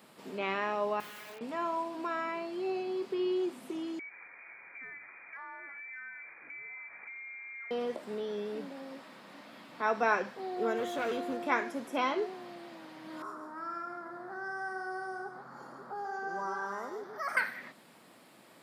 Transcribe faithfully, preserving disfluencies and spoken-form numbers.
Now I know my A B C. With me. How about, you want to show you can count to ten? One.